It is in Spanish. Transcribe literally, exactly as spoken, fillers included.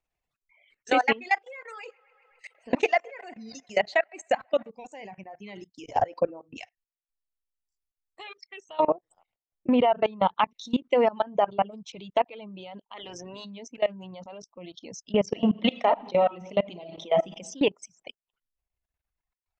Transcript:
No, Sí, la sí. gelatina no es, la gelatina no es líquida, ya empezás con tu cosa de la gelatina líquida de Colombia. Empezamos. Mira, reina, aquí te voy a mandar la loncherita que le envían a los niños y las niñas a los colegios. Y eso implica llevarles gelatina líquida, así que sí existe.